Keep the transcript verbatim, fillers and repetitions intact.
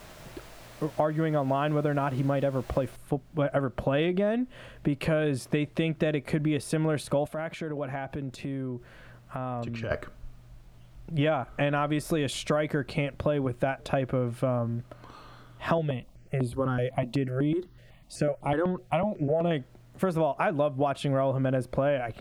arguing online whether or not he might ever play fo- ever play again, because they think that it could be a similar skull fracture to what happened to um, to Czech. Yeah, and obviously a striker can't play with that type of um, helmet, is what I, I did read. So I don't I don't want to. First of all, I love watching Raul Jimenez play. I